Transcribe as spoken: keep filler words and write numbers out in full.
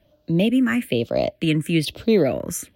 maybe my favorite, the infused pre-rolls.